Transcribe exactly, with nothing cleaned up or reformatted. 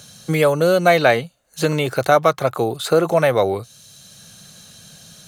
गामियावनो नायलाय जोंनि खोथा बाथ्राखौ सोर गनायबावो